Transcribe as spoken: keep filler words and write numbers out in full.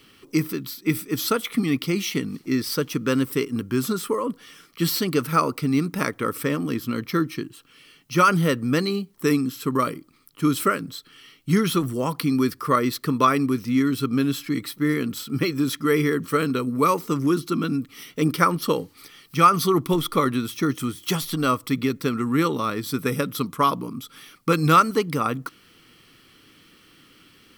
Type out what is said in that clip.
If it's if, if such communication is such a benefit in the business world, just think of how it can impact our families and our churches. John had many things to write to his friends. Years of walking with Christ combined with years of ministry experience made this gray-haired friend a wealth of wisdom and, and counsel. John's little postcard to this church was just enough to get them to realize that they had some problems, but none that God